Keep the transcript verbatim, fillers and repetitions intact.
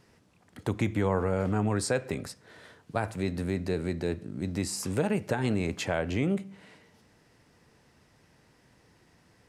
to keep your uh, memory settings. But with, with, uh, with, uh, with this very tiny charging,